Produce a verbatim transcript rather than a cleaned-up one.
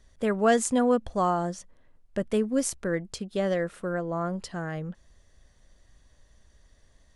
There was no applause, but they whispered together for a long time.